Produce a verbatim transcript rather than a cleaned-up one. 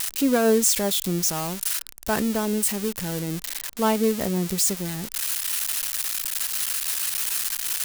He rose, stretched himself, buttoned on his heavy coat, and lighted another cigarette.